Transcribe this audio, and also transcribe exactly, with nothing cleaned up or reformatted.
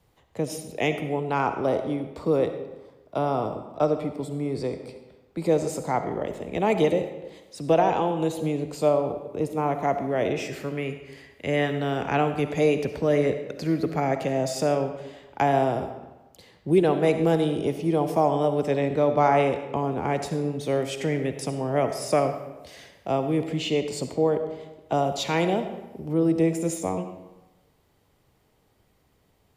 because Anchor will not let you put uh, other people's music because it's a copyright thing. And I get it. So, but I own this music, so it's not a copyright issue for me. And uh, I don't get paid to play it through the podcast. So uh, we don't make money if you don't fall in love with it and go buy it on iTunes or stream it somewhere else. So uh, we appreciate the support. Uh, China really digs this song.